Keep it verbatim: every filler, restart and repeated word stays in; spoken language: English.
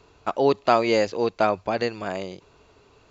uh, Old Town yes Old Town pardon my